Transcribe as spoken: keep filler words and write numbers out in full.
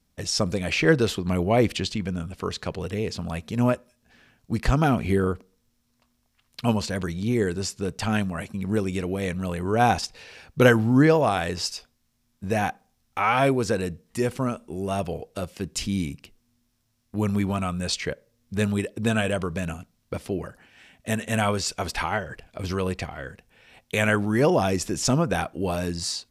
it's something I shared this with my wife just even in the first couple of days. I'm like, you know what? We come out here almost every year. This is the time where I can really get away and really rest. But I realized that I was at a different level of fatigue when we went on this trip than we than I'd ever been on before. And and I was I was tired. I was really tired. And I realized that some of that was